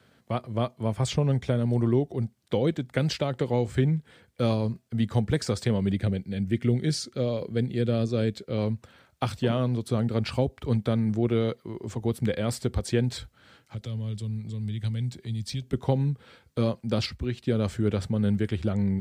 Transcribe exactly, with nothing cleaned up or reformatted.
War, war, war fast schon ein kleiner Monolog und deutet ganz stark darauf hin, äh, wie komplex das Thema Medikamentenentwicklung ist, äh, wenn ihr da seit äh, acht Jahren sozusagen dran schraubt und dann wurde äh, vor kurzem der erste Patient, hat da mal so ein, so ein Medikament injiziert bekommen. Äh, das spricht ja dafür, dass man einen wirklich langen